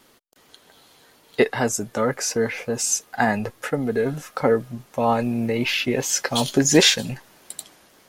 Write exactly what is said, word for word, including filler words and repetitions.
It has a dark surface and primitive carbonaceous composition.